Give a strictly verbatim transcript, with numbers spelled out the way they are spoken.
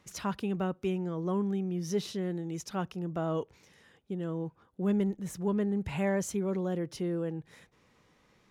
he's talking about being a lonely musician, and he's talking about, you know, women, this woman in Paris he wrote a letter to, and